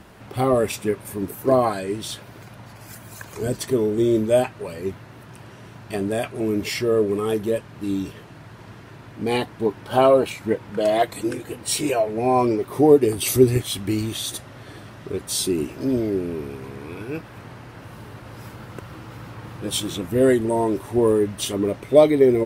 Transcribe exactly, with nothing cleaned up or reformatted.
power strip from Fry's. That's going to lean that way, and that will ensure when I get the MacBook power strip back, and you can see how long the cord is for this beast. Let's see. Hmm. This is a very long cord, so I'm going to plug it in